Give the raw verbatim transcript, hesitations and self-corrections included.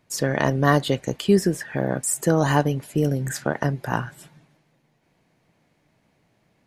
Sir and Magic accuses her of still having feelings for Empath.